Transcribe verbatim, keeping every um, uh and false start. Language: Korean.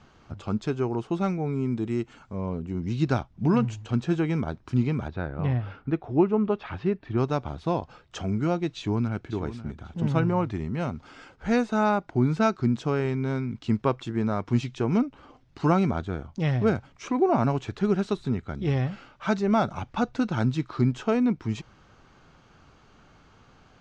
전체적으로 소상공인들이 어, 좀 위기다. 물론 음. 전체적인 분위기는 맞아요. 네. 근데 그걸 좀 더 자세히 들여다봐서 정교하게 지원을 할 필요가 있습니다. 좀 음. 설명을 드리면 회사 본사 근처에 있는 김밥집이나 분식점은 불황이 맞아요. 예. 왜? 출근을 안 하고 재택을 했었으니까요. 예. 하지만 아파트 단지 근처에 있는 분식